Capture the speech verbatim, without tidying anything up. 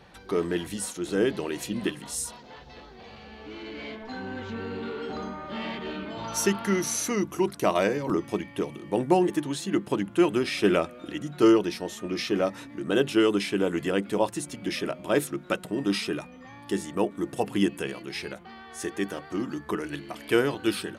comme Elvis faisait dans les films d'Elvis. C'est que feu Claude Carrère, le producteur de Bang Bang, était aussi le producteur de Sheila, l'éditeur des chansons de Sheila, le manager de Sheila, le directeur artistique de Sheila, bref, le patron de Sheila, quasiment le propriétaire de Sheila. C'était un peu le colonel Parker de Sheila.